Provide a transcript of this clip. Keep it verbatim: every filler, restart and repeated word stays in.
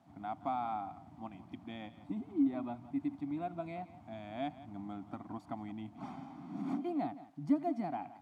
Kenapa? Mau nitip deh. Iya bang, titip cemilan bang ya. Eh, ngemil terus kamu ini. Ingat, jaga jarak.